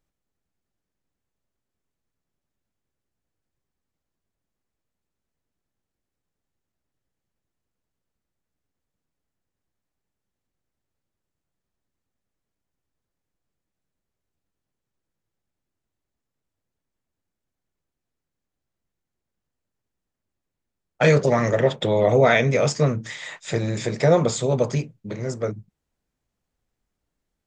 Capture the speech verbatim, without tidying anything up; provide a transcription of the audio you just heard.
ايوه طبعا جربته، هو عندي اصلا في ال... في الكلام، بس هو بطيء بالنسبه.